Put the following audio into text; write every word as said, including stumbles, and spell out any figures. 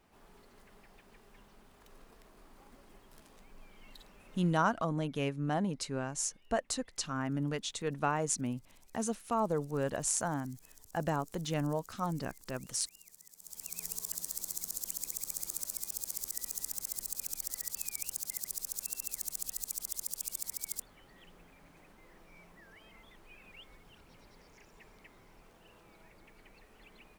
He not only gave money to us, but took time in which to advise me, as a father would a son, about the general conduct of the school.